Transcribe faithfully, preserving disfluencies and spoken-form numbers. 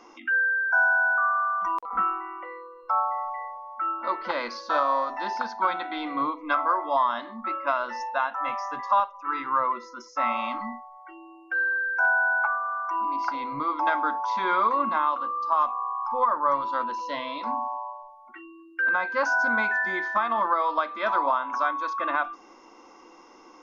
Okay, so this is going to be move number one, because that makes the top three rows the same. Let me see, move number two, now the top four rows are the same. And I guess to make the final row like the other ones, I'm just going to have to